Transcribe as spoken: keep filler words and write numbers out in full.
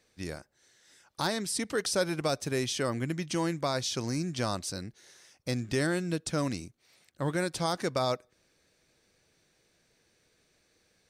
Yeah. I am super excited about today's show. I'm going to be joined by Chalene Johnson and Darren Natoni, and we're going to talk about